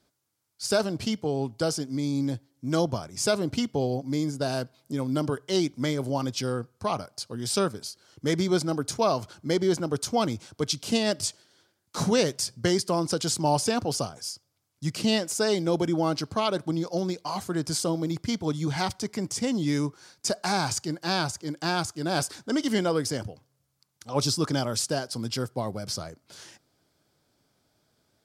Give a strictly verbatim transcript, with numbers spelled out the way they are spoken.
seven people doesn't mean nobody. Seven people means that, you know, number eight may have wanted your product or your service. Maybe it was number twelve. Maybe it was number twenty. But you can't quit based on such a small sample size. You can't say nobody wants your product when you only offered it to so many people. You have to continue to ask and ask and ask and ask. Let me give you another example. I was just looking at our stats on the Jerf Bar website.